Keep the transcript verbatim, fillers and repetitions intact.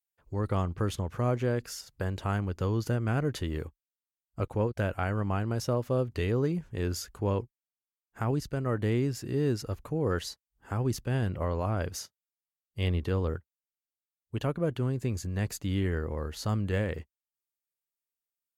work on personal projects, spend time with those that matter to you. A quote that I remind myself of daily is, quote, "How we spend our days is, of course, how we spend our lives." Annie Dillard. We talk about doing things next year or someday.